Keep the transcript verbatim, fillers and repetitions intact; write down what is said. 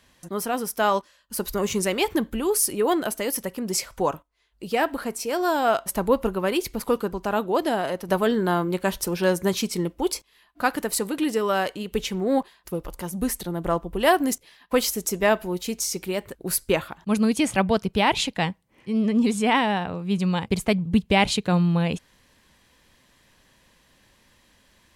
но он сразу стал, собственно, очень заметным, плюс и он остается таким до сих пор. Я бы хотела с тобой проговорить, поскольку полтора года — это довольно, мне кажется, уже значительный путь, как это все выглядело и почему твой подкаст быстро набрал популярность. Хочется от тебя получить секрет успеха. Можно уйти с работы пиарщика, но нельзя, видимо, перестать быть пиарщиком.